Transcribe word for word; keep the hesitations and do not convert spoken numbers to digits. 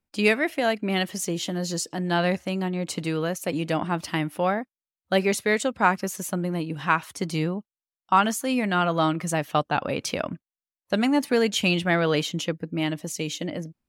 Do you ever feel like manifestation is just another thing on your to-do list that you don't have time for? Like your spiritual practice is something that you have to do? Honestly, you're not alone because I felt that way too. Something that's really changed my relationship with manifestation is